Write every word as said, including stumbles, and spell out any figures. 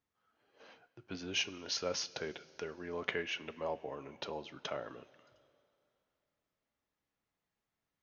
The position necessitated their relocation to Melbourne until his retirement.